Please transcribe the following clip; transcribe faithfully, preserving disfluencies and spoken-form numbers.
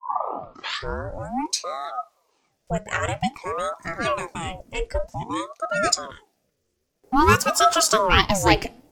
two, without it becoming irrelevant and completely debilitating. Well, that's what's interesting, right? Is like